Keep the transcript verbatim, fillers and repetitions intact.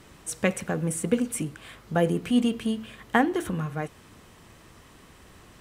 prospective admissibility by the P D P and the former vice